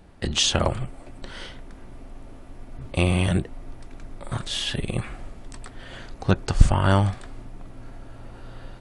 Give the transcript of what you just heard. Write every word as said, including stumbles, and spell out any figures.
So, and let's see, click the file,